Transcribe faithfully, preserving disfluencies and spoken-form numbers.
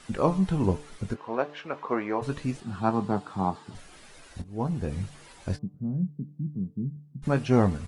and often to look at the collection of curiosities in Heidelberg Castle. And one day I surprised the keeper of it with my German,